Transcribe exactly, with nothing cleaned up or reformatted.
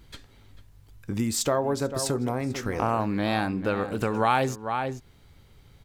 The Star Wars Episode nine trailer. Oh man, the the rise rise.